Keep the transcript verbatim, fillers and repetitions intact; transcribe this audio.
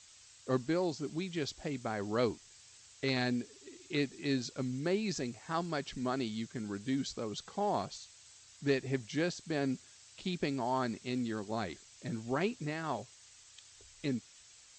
are bills that we just pay by rote. And it is amazing how much money you can reduce those costs that have just been keeping on in your life. And right now, in